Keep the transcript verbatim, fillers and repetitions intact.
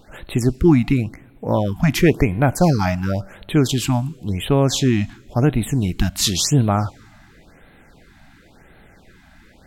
其实不一定呃会确定。那再来呢，就是说你说是华特迪士尼的指示吗？